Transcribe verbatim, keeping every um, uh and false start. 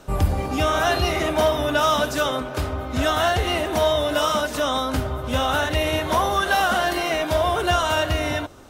یا علی مولا جان، یا علی مولا جان، یا علی مولا علی مولا علی.